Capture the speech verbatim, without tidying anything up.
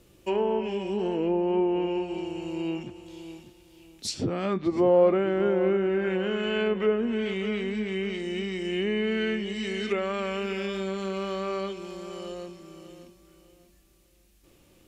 صد باره بمیرم